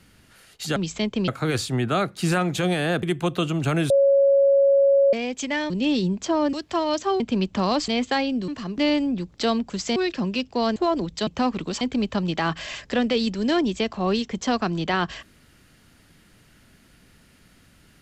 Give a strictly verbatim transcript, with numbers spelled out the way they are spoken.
시작하겠습니다. 기상청에 리포터 좀 전해주세요. 네, 지난 오늘 인천부터 서울 센티미터에 쌓인 눈 밤은 육 점 구 센티미터, 서울 경기권 수원 오 점 일 그리고 센티미터입니다. 그런데 이 눈은 이제 거의 그쳐갑니다.